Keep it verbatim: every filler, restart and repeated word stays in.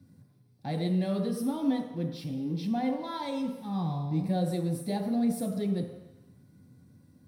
I didn't know this moment would change my life. Aww. Because it was definitely something that